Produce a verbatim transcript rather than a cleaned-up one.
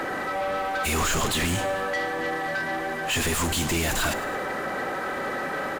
Et aujourd'hui, je vais vous guider à travers...